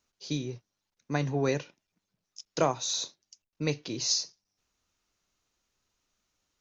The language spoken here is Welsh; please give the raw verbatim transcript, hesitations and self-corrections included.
Hi. Mae'n hwyr. Dros. Megis.